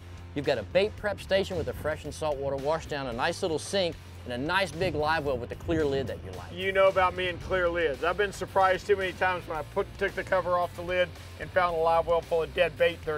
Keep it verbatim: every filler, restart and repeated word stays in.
You've got a bait prep station with a fresh and saltwater wash down, a nice little sink, and a nice big live well with a clear lid that you like. You know about me and clear lids. I've been surprised too many times when I put, took the cover off the lid and found a live well full of dead bait.